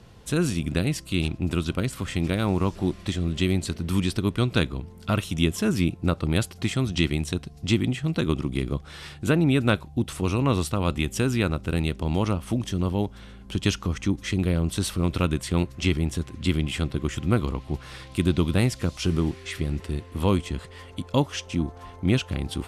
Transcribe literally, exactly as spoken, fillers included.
Cezji Gdańskiej, drodzy Państwo, sięgają roku tysiąc dziewięćset dwudziestego piątego, archidiecezji natomiast tysiąc dziewięćset dziewięćdziesiątego drugiego. Zanim jednak utworzona została diecezja na terenie Pomorza, funkcjonował przecież Kościół sięgający swoją tradycją dziewięćset dziewięćdziesiątego siódmego roku, kiedy do Gdańska przybył święty Wojciech i ochrzcił mieszkańców